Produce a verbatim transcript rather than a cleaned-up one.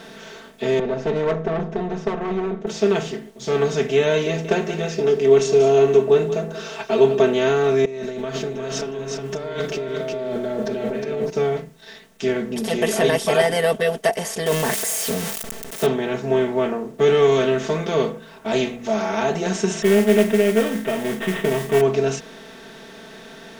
eh, la serie igual te muestra un desarrollo del personaje. O sea, no se queda ahí estática, sino que igual se va dando cuenta, acompañada de la imagen de la salud mental, que, que la terapeuta, que, que el personaje de la terapeuta es lo máximo. También es muy bueno, pero en el fondo hay varias sesiones de la terapeuta, muchísimas, como que las